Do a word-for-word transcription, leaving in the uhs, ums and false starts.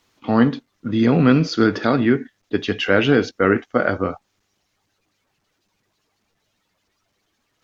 Point: the omens will tell you that your treasure is buried forever.